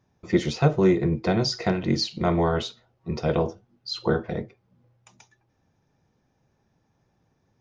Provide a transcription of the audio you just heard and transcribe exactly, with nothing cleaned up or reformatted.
features heavily in Dennis Kennedy's memoirs entitled "Square Peg".